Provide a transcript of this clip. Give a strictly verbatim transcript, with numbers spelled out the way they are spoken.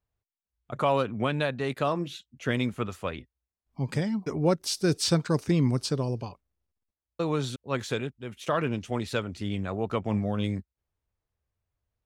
I call it When That Day Comes, Training for the Fight. Okay. What's the central theme? What's it all about? It was, like I said, it, it started in twenty seventeen. I woke up one morning